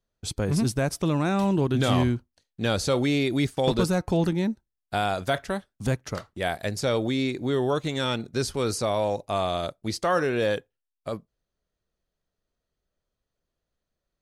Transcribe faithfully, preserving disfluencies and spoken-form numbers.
space. Mm-hmm. Is that still around, or did no. you? No. So we we folded. What was that called again? Uh, Vectra. Vectra. Yeah, and so we we were working on this. Was all uh, we started it. Uh,